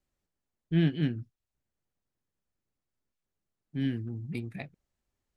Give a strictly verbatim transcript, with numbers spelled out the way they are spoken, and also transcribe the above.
嗯嗯嗯嗯，明白。